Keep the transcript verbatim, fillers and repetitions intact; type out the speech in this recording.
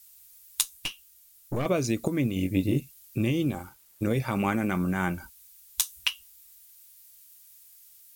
Wabaza ikumi n'ibiri n'ina n'oiha mwana na munana.